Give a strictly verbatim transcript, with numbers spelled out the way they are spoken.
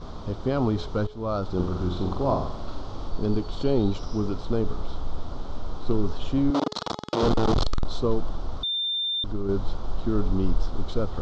a family specialized in producing cloth, and exchanged with its neighbors. So with shoes, candles, soap, goods, cured meats, et cetera.